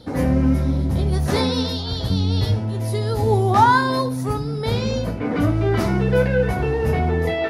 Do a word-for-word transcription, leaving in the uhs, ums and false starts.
Anything to hold from me.